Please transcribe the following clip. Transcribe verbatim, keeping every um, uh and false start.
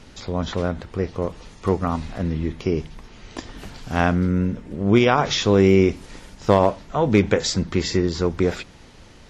to launch a Learn to Play co programme in the U K. Um, we actually thought, oh, it'll be bits and pieces, there'll be a few